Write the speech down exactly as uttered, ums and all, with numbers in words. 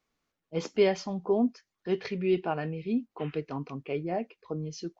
S P à son compte, rétribué par la mairie, compétente en kayak, premiers secours.